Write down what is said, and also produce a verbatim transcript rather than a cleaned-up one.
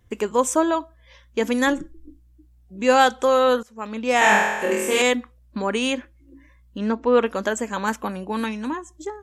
se quedó solo y al final vio a toda su familia crecer, morir y no pudo reencontrarse jamás con ninguno y nomás ya